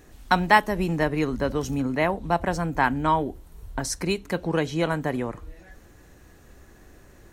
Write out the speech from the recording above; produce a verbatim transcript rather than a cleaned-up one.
Amb data vint d'abril de dos mil deu va presentar nou escrit que corregia l'anterior.